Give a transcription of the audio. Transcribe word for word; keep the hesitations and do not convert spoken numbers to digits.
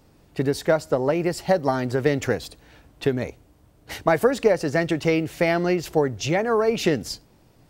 to discuss the latest headlines of interest to me. My first guest has entertained families for generations.